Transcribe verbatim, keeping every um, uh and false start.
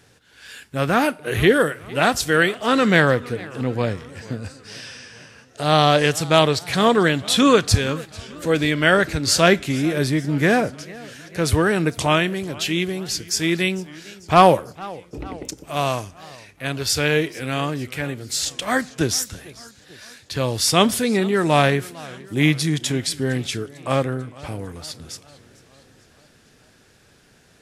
Now that here, that's very un-American in a way. uh, it's about as counterintuitive for the American psyche as you can get, because we're into climbing, achieving, succeeding, power. Uh, and to say, you know, you can't even start this thing till something in your life leads you to experience your utter powerlessness.